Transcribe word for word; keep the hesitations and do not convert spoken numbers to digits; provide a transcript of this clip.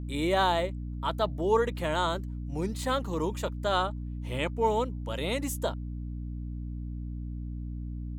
ए. आय. आतां बोर्ड खेळांत मनशांक हरोवंक शकता हें पळोवन बरें दिसता.